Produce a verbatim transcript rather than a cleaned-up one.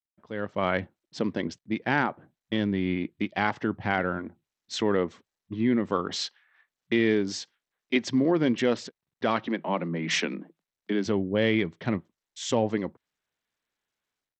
clarify some things. The app in the the after pattern sort of universe is, it's more than just document automation. It is a way of kind of solving a